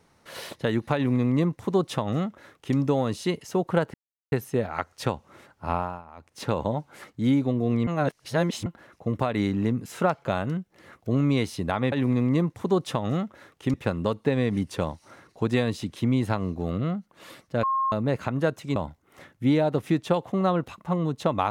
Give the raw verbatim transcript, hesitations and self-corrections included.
자, 육팔육육 님 포도청, 김동원 씨 소크라테스의 악처. 아, 악처. 이이공공 님 공팔이일 님 수락관, 옥미애 씨 남해팔육육 님 포도청, 김편 너 때문에 미쳐, 고재현 씨 김이상궁. 자, 그다음에 감자튀김 We are the future 콩나물 팍팍 묻혀 막